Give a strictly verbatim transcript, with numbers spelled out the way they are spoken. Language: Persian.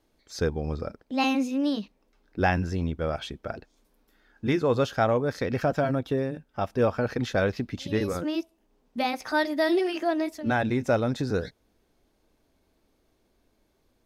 سومو زد. لنزینی. لنزینی ببخشید بله. لیز اوضاعش خرابه، خیلی خطرناکه. هفته آخر خیلی شرایطی پیچیده‌ای بود. لیز بد کاری داره نمی‌کنه تو. نه لیز الان چیزه.